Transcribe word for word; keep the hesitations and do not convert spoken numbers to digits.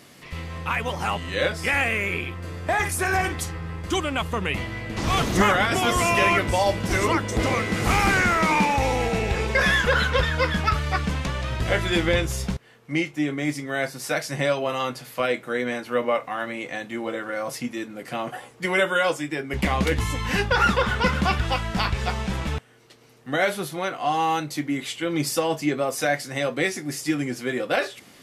I will help. Yes. Yay! Excellent! Good enough for me. Marasmus is getting involved too. After the events, meet the amazing Rasmus. Saxon Hale went on to fight Greyman's robot army and do whatever else he did in the comic. Do whatever else he did in the comics. Marasmus went on to be extremely salty about Saxon Hale basically stealing his video. That's